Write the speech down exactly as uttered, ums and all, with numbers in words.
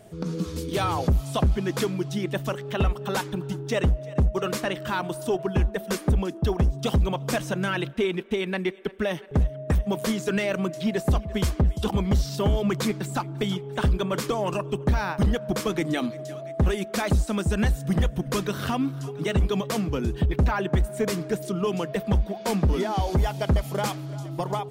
yaaw soppi na jëmm ji defar xelam xalaatam di jëriñ bu doon tari xaama soobu la def la sama jëwriñ jox nga ma personnalité ni tey na nit te plein def ma visionnaire ma guide soppi jox ma mission ma jiite sàppi tax nga ma doon rotukaay bu ñëpp bëgg a ñam royukaay si sama jeunesse bu ñëpp bëgg a xam njariñ nga ma ëmbal ni taalibeeg sëriñ gëstu loo ma def ma ku ëmbal yaaw yàgga def rap ba rap